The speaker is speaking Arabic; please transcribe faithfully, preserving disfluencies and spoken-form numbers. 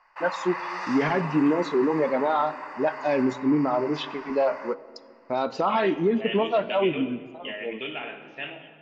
نفسه يهدي الناس ويقول لهم يا جماعه لا المسلمين ما عملوش كده و... فبصراحه يلفت ده نظرك يدل قوي يدل بصراحه يعني يعني. بيدل على التسامح